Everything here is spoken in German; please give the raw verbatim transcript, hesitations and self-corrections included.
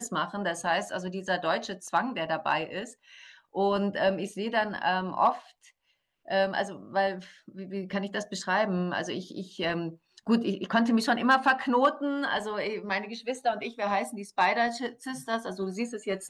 machen. Das heißt also dieser deutsche Zwang, der dabei ist. Und ähm, ich sehe dann ähm, oft, ähm, also weil, wie, wie kann ich das beschreiben? Also ich, ich ähm, gut, ich, ich konnte mich schon immer verknoten. Also meine Geschwister und ich, wir heißen die Spider Sisters. Also du siehst es jetzt